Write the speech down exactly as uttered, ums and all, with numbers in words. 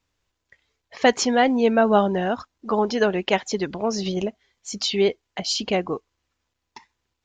Fatima Nyiema Warner grandit dans le quartier de Bronzeville, situé à Chicago.